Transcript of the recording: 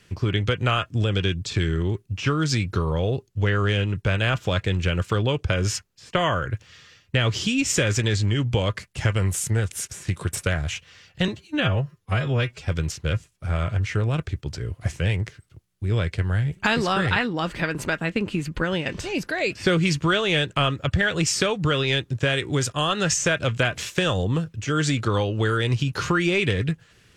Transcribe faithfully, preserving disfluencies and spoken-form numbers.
including but not limited to Jersey Girl, wherein Ben Affleck and Jennifer Lopez starred. Now, he says in his new book, Kevin Smith's Secret Stash, and, you know, I like Kevin Smith. Uh, I'm sure a lot of people do, I think. We like him, right? I he's love great. I love Kevin Smith. I think he's brilliant. Yeah, he's great. So he's brilliant, um, apparently so brilliant that it was on the set of that film, Jersey Girl, wherein he created